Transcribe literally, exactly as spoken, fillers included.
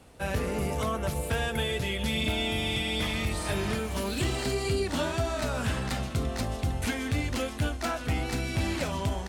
On a fermé des lits, elle le rend libre, plus libre qu'un papillon.